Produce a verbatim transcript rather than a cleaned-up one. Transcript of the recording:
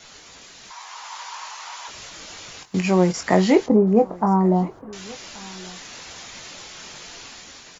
джой скажи привет аля